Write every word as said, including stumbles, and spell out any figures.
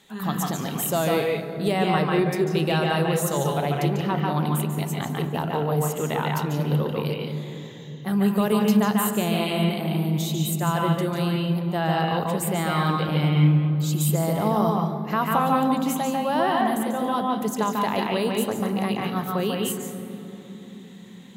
constantly. So, yeah, my boobs were bigger, they were sore, but I didn't have morning sickness, and I think that always stood out to me a little bit. And we got into that scan, and she started doing the ultrasound, and she said, oh, how far along did you say you were? And I said, oh, just after eight weeks, like maybe eight and a half weeks.